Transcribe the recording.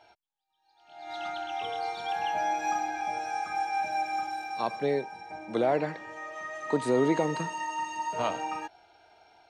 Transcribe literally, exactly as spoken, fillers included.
आपने बुलाया डैड? कुछ जरूरी काम था? हाँ,